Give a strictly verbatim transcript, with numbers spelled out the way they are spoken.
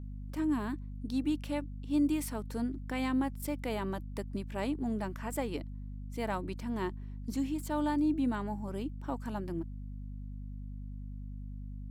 बिथाङा गिबि खेब हिन्दी सावथुन कयामत से कयामत तकनिफ्राय मुंदांखा जायो, जेराव बिथाङा जूही चावलानि बिमा महरै फाव खालामदोंमोन।